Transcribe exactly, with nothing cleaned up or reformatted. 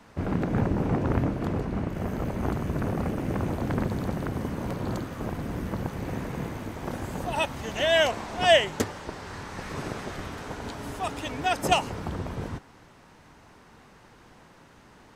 Fucking hell, hey! Fucking nutter!